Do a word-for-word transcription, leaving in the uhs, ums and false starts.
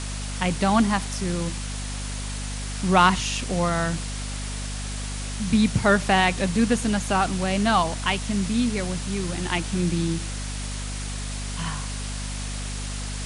I don't have to rush or be perfect or do this in a certain way. No, I can be here with you, and I can be